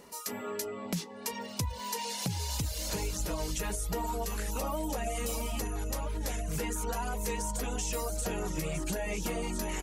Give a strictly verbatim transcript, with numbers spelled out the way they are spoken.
Please don't just walk away. This life is too short to be playing